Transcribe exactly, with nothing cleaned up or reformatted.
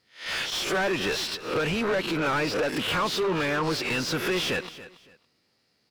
strategist, but he recognized that the Council of Man was insufficient.